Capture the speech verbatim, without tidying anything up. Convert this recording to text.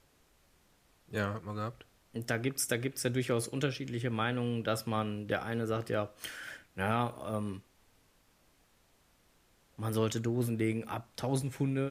Ja, hat man gehabt. Und da gibt's, da gibt's ja durchaus unterschiedliche Meinungen, dass man, der eine sagt ja, naja, ähm, man sollte Dosen legen ab tausend Pfunde,